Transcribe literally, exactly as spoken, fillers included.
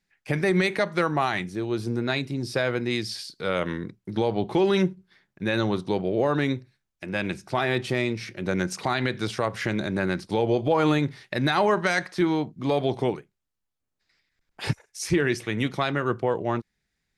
Can they make up their minds? It was in the nineteen seventies, um, global cooling, and then it was global warming, and then it's climate change, and then it's climate disruption, and then it's global boiling, and now we're back to global cooling. Seriously, new climate report warns